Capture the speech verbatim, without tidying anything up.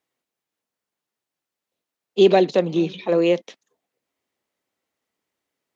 إيه بقى اللي بتعمليه في الحلويات؟